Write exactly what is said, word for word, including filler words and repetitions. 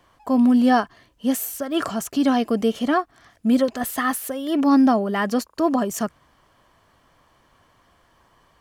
को मूल्य यसरी खस्किरहेको देखेर मेरो त सासै बन्द होला जस्तो भइसक्यो।